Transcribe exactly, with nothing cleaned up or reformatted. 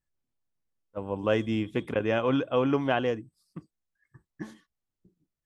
طب والله دي فكره، دي اقول اقول لامي عليها دي.